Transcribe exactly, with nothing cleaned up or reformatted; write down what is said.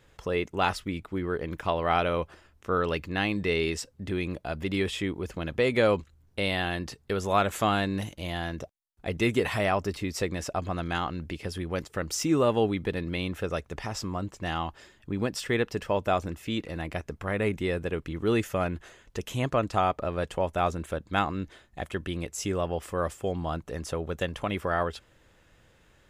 played last week. We were in Colorado for like nine days doing a video shoot with Winnebago, and it was a lot of fun. And I did get high altitude sickness up on the mountain because we went from sea level. We've been in Maine for like the past month now. We went straight up to twelve thousand feet, and I got the bright idea that it would be really fun to camp on top of a twelve thousand foot mountain after being at sea level for a full month. And so within twenty-four hours,